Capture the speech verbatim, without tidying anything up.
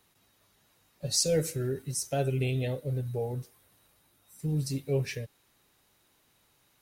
A surfer is paddling on a board through the ocean.